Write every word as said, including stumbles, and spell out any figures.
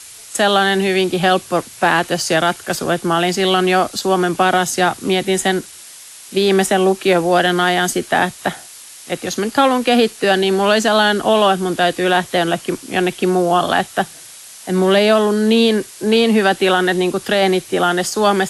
sellainen hyvinkin helppo päätös ja ratkaisu, että mä olin silloin jo Suomen paras ja mietin sen viimeisen lukiovuoden ajan sitä, että, että jos mä nyt haluan kehittyä, niin mulla oli sellainen olo, että mun täytyy lähteä jonnekin, jonnekin muualle, että, että mulla ei ollut niin, niin hyvä tilanne, niin kuin treenitilanne Suomessa.